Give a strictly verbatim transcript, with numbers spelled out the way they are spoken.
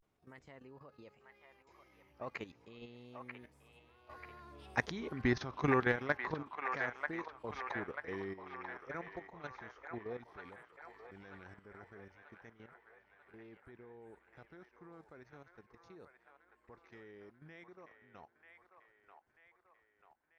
Mancha de dibujo y F. Ok, eh... okay. Aquí empiezo a colorearla con café oscuro. Eh, era un poco más oscuro el pelo de la imagen de referencia que tenía, eh, pero café oscuro me parece bastante chido, porque negro no.